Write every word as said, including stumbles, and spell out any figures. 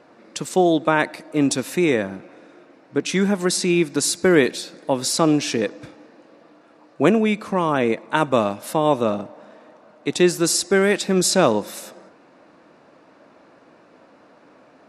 to fall back into fear, but you have received the spirit of sonship. When we cry, Abba, Father, it is the Spirit himself